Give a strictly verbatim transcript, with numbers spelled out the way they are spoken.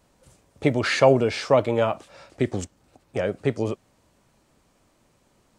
people's shoulders shrugging up, people's, you know, people's